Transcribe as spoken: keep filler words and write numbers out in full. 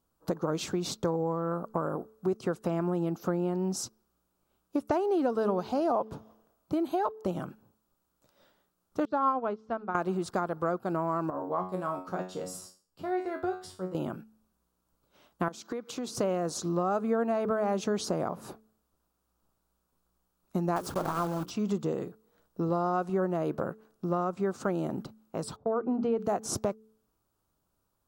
the grocery store or with your family and friends. If they need a little help, then help them. There's always somebody who's got a broken arm or walking on crutches. Carry their books for them. Now, our scripture says, love your neighbor as yourself. And that's what I want you to do. Love your neighbor. Love your friend. As Horton did that spectacular